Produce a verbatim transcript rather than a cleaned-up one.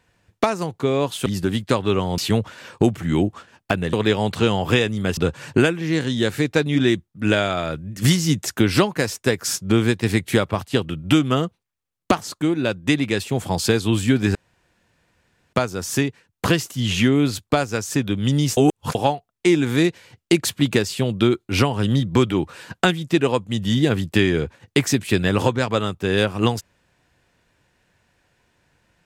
Pas encore sur la liste de Victor Delans au plus haut. Sur les rentrées en réanimation. L'Algérie a fait annuler la visite que Jean Castex devait effectuer à partir de demain parce que la délégation française, aux yeux des pas assez prestigieuse, pas assez de ministres au rang élevé. Explication de Jean-Rémy Baudot. Invité d'Europe Midi, invité euh, exceptionnel, Robert Badinter, l'ancien